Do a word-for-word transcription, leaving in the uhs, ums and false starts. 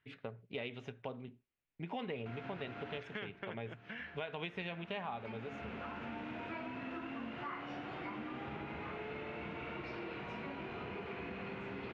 E aí você pode me... Me condene, me condene, porque eu tenho essa crítica, mas vai, talvez seja muito errada, mas assim...